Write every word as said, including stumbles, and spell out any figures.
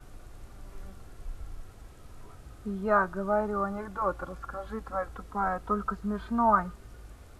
я говорю анекдот расскажи твоя тупая только смешной